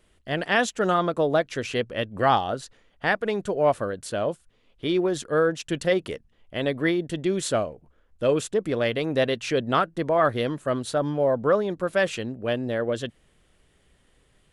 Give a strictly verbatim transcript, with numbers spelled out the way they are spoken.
an astronomical lectureship at Graz happening to offer itself, he was urged to take it, and agreed to do so, though stipulating that it should not debar him from some more brilliant profession when there was a